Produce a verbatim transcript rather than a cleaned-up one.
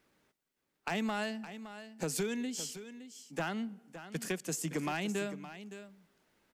Einmal, Einmal persönlich, persönlich, dann, dann betrifft es die Gemeinde, die Gemeinde